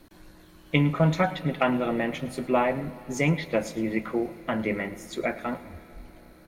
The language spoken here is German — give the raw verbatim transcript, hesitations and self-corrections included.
In Kontakt mit anderen Menschen zu bleiben, senkt das Risiko, an Demenz zu erkranken.